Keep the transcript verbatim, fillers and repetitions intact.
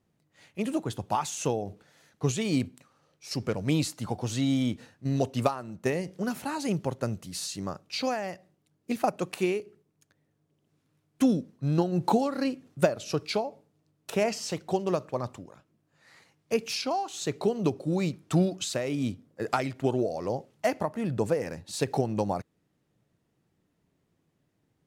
In tutto questo passo così super mistico, così motivante, una frase importantissima, cioè il fatto che tu non corri verso ciò che è secondo la tua natura. E ciò secondo cui tu sei, eh, hai il tuo ruolo, è proprio il dovere, secondo Mark